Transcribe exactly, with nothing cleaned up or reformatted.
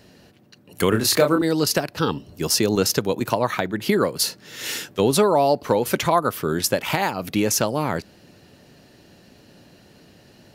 Go to discover mirrorless dot com. You'll see a list of what we call our hybrid heroes. Those are all pro photographers that have D S L Rs.